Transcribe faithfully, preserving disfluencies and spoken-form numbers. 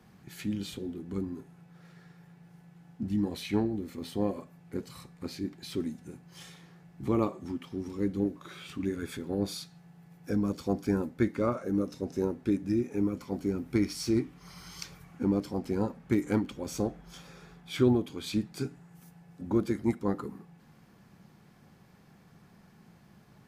Les fils sont de bonne dimension, de façon à être assez solide. Voilà, vous trouverez donc sous les références M A trente et un P K, M A trente et un P D, M A trente et un P C, M A trente et un P M trois cents sur notre site go technique point com.